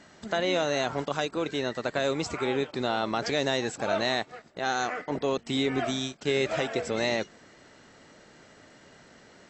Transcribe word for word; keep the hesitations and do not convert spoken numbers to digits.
ふたりはね、本当ハイクオリティな戦いを見せてくれるっていうのは間違いないですからね。いやー、本当 ティーエムディー 系対決をね、